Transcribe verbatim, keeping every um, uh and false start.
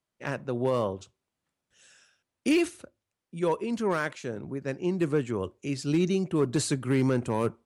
at the world. If your interaction with an individual is leading to a disagreement or